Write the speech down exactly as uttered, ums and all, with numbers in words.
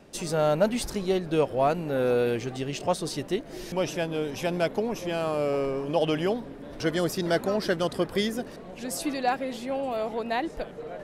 Je suis un industriel de Roanne, euh, je dirige trois sociétés. Moi je viens de, je viens de Mâcon, je viens euh, au nord de Lyon. Je viens aussi de Mâcon, chef d'entreprise. Je suis de la région euh, Rhône-Alpes.